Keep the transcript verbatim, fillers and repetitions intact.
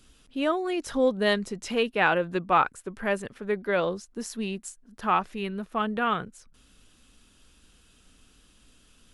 He only told them to take out of the box the present for the girls, the sweets, the toffee, and the fondants.